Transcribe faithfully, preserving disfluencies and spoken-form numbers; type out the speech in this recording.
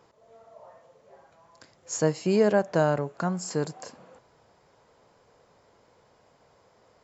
софия ротару концерт